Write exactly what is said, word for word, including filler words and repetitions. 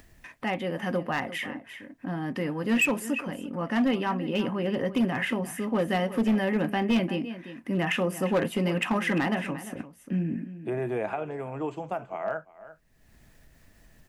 带这个他都不爱吃。嗯、呃，对，我觉得寿司可以，我干脆要么也以后也给他订点寿司，或者在附近的日本饭店订订点寿司，或者去那个超市买点寿司。嗯，对对对，还有那种肉松饭团儿。